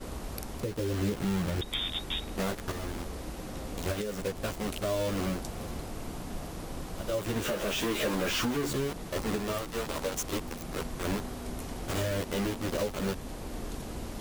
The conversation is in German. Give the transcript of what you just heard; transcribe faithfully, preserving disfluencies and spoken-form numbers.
schlechte Minuten, dann ja, kann man ja hier so Klassen klauen und hatte auf jeden Fall ein paar Schwierigkeiten in der Schule so, auf dem Gymnasium, aber es geht jetzt. Äh, erinnert mich auch an eine